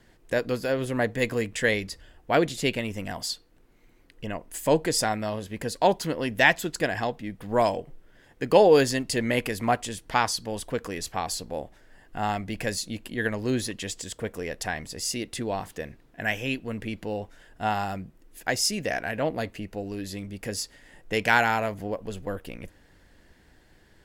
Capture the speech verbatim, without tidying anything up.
That those those are my big league trades. Why would you take anything else? You know, focus on those because ultimately that's what's going to help you grow. The goal isn't to make as much as possible as quickly as possible um, because you, you're going to lose it just as quickly at times. I see it too often, and I hate when people um, – I see that. I don't like people losing because they got out of what was working.